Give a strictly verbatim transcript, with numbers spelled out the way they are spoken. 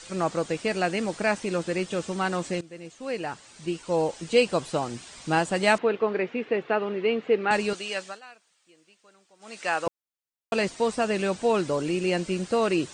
a proteger la democracia y los derechos humanos en Venezuela, dijo Jacobson. Más allá fue el congresista estadounidense Mario Díaz-Balart, quien dijo en un comunicado a la esposa de Leopoldo, Lilian Tintori,